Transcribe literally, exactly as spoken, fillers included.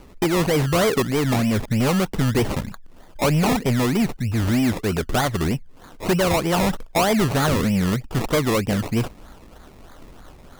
It was as though it were my most normal condition, or not in the least disease or depravity, so that I lost all desire in me to struggle against this